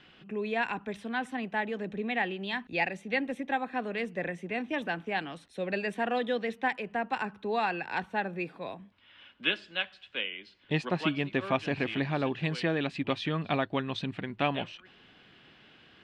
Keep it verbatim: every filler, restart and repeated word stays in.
Incluía a personal sanitario de primera línea y a residentes y trabajadores de residencias de ancianos. Sobre el desarrollo de esta etapa actual, Azar dijo: esta siguiente fase refleja la urgencia de la situación a la cual nos enfrentamos.